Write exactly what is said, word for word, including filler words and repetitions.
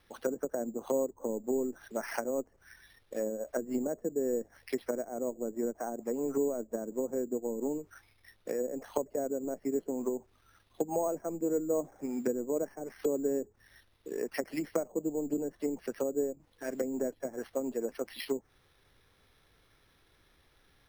مختلف قندهار، کابل و هرات عزیمت به کشور عراق و زیارت اربعین رو از درگاه دوقارون انتخاب کردن مسیرشون رو. خب ما الحمدلله به روال هر سال تکلیف بر خودمون دونستیم، ستاد اربعین در شهرستان جلساتش رو